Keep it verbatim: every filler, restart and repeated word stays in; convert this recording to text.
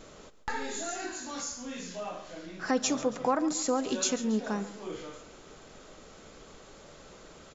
хочу попкорн соль и черника